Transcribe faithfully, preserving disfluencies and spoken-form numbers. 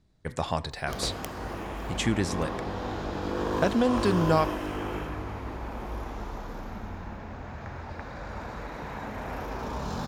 of the haunted house. He chewed his lip. Edmund did not...